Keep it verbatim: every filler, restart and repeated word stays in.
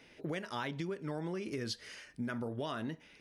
When I do it normally is, number one,